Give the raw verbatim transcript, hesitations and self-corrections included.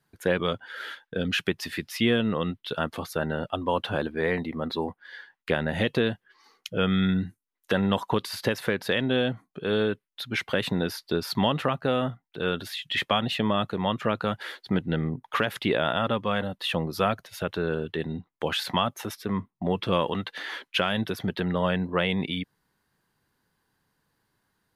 selber ähm, spezifizieren und einfach seine Anbauteile wählen, die man so gerne hätte. Ähm, dann noch kurz das Testfeld zu Ende äh, zu besprechen ist das Montracker, äh, das ist die spanische Marke Montracker, ist mit einem Crafty R R dabei, da hatte ich schon gesagt, das hatte den Bosch Smart System Motor und Giant ist mit dem neuen Rain E